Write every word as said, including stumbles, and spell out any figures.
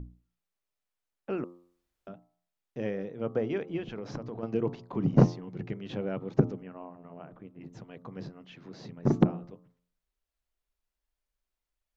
Allora, eh, vabbè, io, io c'ero stato quando ero piccolissimo perché mi ci aveva portato mio nonno, ma quindi insomma è come se non ci fossi mai stato.